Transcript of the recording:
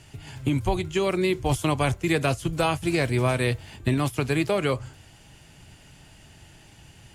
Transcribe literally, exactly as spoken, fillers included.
In pochi giorni possono partire dal Sudafrica e arrivare nel nostro territorio.